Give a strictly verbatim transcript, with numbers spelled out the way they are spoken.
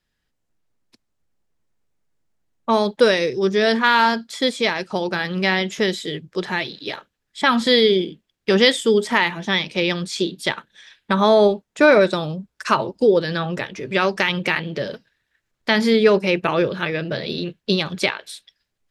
哦，对，我觉得它吃起来口感应该确实不太一样，像是有些蔬菜好像也可以用气炸，然后就有一种烤过的那种感觉，比较干干的，但是又可以保有它原本的营营养价值。